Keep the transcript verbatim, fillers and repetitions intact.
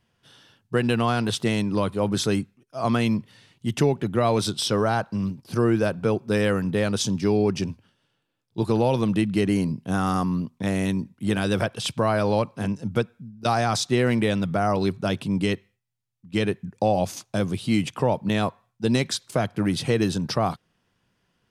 Brendan, I understand, like, obviously, I mean, you talk to growers at Surat and through that belt there and down to St George, and look, a lot of them did get in, um, and, you know, they've had to spray a lot, and but they are staring down the barrel if they can get get it off of a huge crop. Now, the next factor is headers and truck.